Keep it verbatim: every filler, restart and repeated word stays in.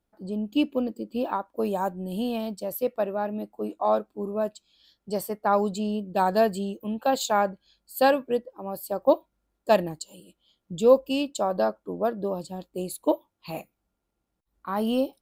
जिनकी पुण्यतिथि आपको याद नहीं है, जैसे परिवार में कोई और पूर्वज जैसे ताऊ जी, दादाजी, उनका श्राद्ध सर्वप्रथम अमावस्या को करना चाहिए, जो कि चौदह अक्टूबर दो हज़ार तेईस को है। आइए